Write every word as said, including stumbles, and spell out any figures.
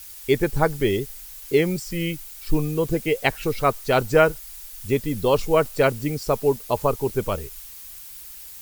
এতে থাকবে এমসি শূন্য থেকে একশো সাত চার্জার, যেটি দশ ওয়াট চার্জিং সাপোর্ট অফার করতে পারে।